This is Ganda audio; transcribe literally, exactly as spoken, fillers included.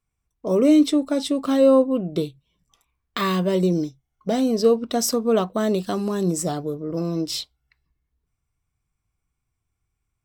Olw'enkyukakyuka y'obudde, abalimi bayinza obutasobola kwanika mmwanyi zaabwe bulungi.